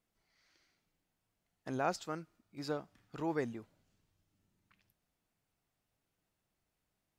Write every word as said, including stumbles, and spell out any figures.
And last one is a row value.